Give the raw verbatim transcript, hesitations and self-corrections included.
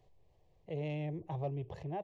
אבל מבחינת